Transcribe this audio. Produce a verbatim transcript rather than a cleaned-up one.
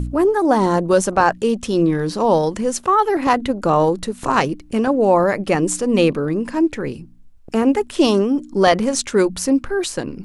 When the lad was about eighteen years old, his father had to go to fight in a war against a neighboring country, and the king led his troops in person.